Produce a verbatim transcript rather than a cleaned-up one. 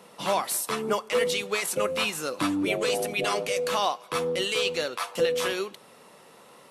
Horse, no energy waste, no diesel. We race and we don't get caught. Illegal, tell the truth.